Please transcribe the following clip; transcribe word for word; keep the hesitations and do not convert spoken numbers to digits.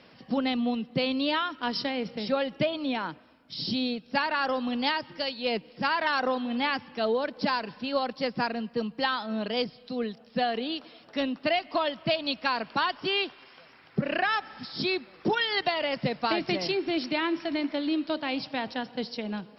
spune Muntenia. Așa este. Și Oltenia. Și țara românească e țara românească, orice ar fi, orice s-ar întâmpla în restul țării, când trec oltenii Carpații, praf și pulbere se face. Peste cincizeci de ani să ne întâlnim tot aici pe această scenă.